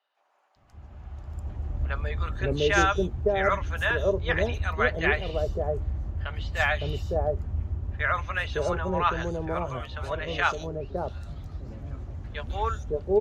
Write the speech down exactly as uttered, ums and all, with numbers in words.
لما يقول كنت شاب في عرفنا يعني أربعة عشر خمسة عشر في عرفنا يسمونه مراهق، في عرفهم يسمونه شاب. يقول